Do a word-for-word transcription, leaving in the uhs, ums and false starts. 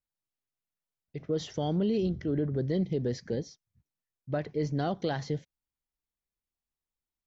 It was formerly included within hibiscus, but is now classified